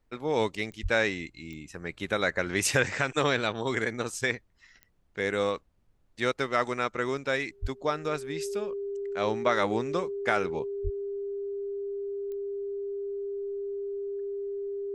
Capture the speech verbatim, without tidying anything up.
calvo o quién quita y, y se me quita la calvicie dejándome la mugre, no sé. Pero yo te hago una pregunta ahí. ¿Tú cuándo has visto a un vagabundo calvo?